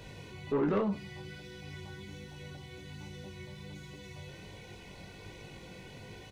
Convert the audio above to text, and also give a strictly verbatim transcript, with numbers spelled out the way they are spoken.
Holder?